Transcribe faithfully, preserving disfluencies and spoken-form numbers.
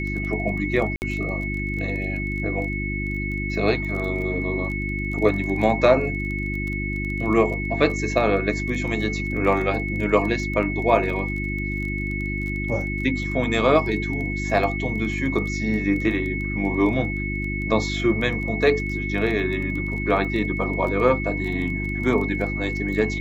c'est toujours compliqué en plus. Euh, mais, mais bon, c'est vrai que, euh, ouais, niveau mental, on leur, en fait, c'est ça, l'exposition médiatique ne leur, ne leur laisse pas le droit à l'erreur. Ouais. Dès qu'ils font une erreur et tout, ça leur tombe dessus comme s'ils étaient les plus mauvais au monde. Dans ce même contexte, je dirais, de popularité et de pas le droit à l'erreur, t'as des youtubeurs ou des personnalités médiatiques